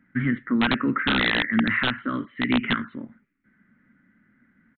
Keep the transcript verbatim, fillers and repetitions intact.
his political career in the Hasselt City Council.